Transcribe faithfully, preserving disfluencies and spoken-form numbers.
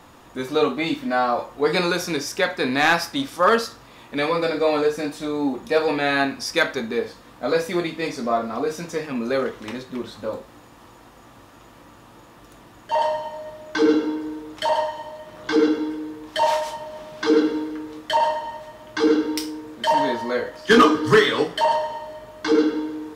this little beef. Now we're gonna listen to Skepta Nasty first, and then we're gonna go and listen to Devilman Skepta diss. Now let's see what he thinks about it. Now listen to him lyrically. This dude is dope. Listen to his lyrics. You're not real.